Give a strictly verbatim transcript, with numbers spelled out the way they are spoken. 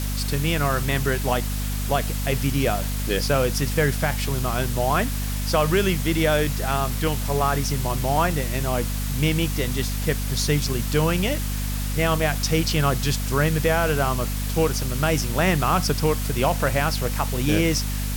to me, and I remember it like like a video. Yeah. So it's it's very factual in my own mind. So I really videoed um, doing Pilates in my mind, and, and I mimicked and just kept procedurally doing it. Now I'm out teaching, I just dream about it. Um, I've taught at some amazing landmarks. I taught for the Opera House for a couple of years. Yeah.